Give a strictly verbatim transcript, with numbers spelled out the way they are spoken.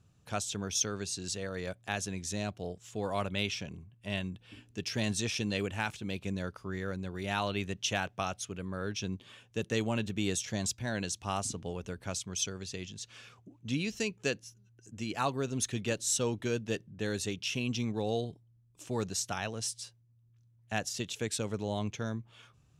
customer services area as an example for automation and the transition they would have to make in their career and the reality that chatbots would emerge and that they wanted to be as transparent as possible with their customer service agents. Do you think that the algorithms could get so good that there is a changing role for the stylist at Stitch Fix over the long term?